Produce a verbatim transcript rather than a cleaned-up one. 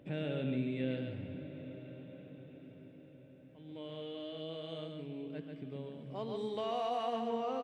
حامية. الله أكبر. الله